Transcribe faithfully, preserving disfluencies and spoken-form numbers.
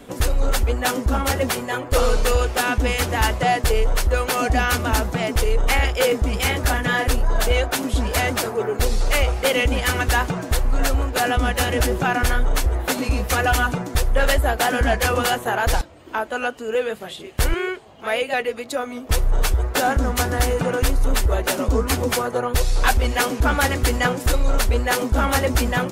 Binang kamale binang toto tapeta tete dongo dama fete eh ebi en kanari de kushi en togulu eh dere ni angata gulu mungala madare be farana ligi falanga dobe sagalo la dobe sarata atola ture be fashi mm maiga de bichomi karno mana edoro yusuf bajaro olu ko fodoro abinang kamale binang sunguru binang kamale binang